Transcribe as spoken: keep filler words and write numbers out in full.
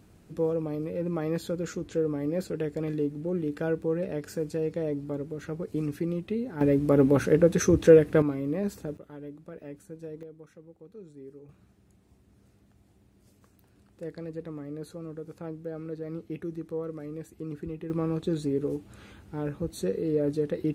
Power minus এর minus তো সূত্রের মাইনাস, ওটা এখানে লিখবো, লেখার পরে এক্স এর জায়গায় একবার বসাবো ইনফিনিটি আর একবার বসা, এটা হচ্ছে সূত্রের একটা মাইনাস, তারপর আরেকবার এক্স এর জায়গায় বসাবো কত জিরো। তো এখানে যেটা মাইনাস ওয়ান ওটা তো থাকবে, আমরা জানি এ টু দি পাওয়ার মাইনাস ইনফিনিটির মান হচ্ছে জিরো, আর হচ্ছে এই আর যেটা এ